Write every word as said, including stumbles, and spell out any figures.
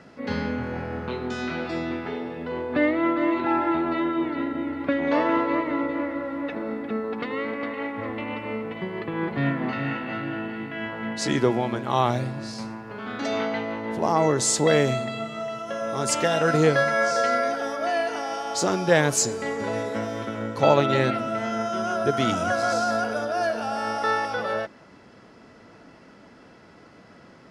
See the woman eyes, flowers swaying on scattered hills, sun dancing, calling in the bees.